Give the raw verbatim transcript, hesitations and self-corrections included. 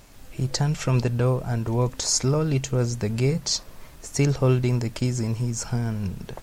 He turned from the door and walked slowly towards the gate, still holding the keys in his hand.